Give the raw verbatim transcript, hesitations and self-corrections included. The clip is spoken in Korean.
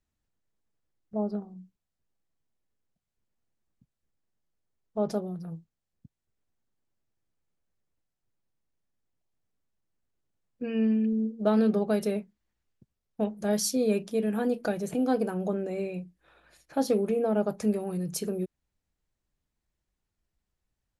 맞아. 맞아, 맞아. 음, 나는 너가 이제 어, 날씨 얘기를 하니까 이제 생각이 난 건데, 사실 우리나라 같은 경우에는 지금